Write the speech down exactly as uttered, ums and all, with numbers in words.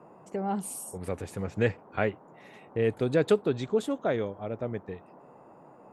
してます。ご無沙汰してますね。はい。えっと、じゃあちょっと自己紹介を改めて